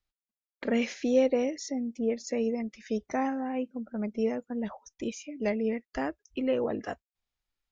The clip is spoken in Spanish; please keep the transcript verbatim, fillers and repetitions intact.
Refiere sentirse identificada y comprometida con la justicia, la libertad y la igualdad.